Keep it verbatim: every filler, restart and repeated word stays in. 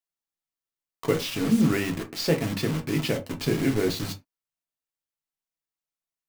Question. Read Second Timothy chapter two, verses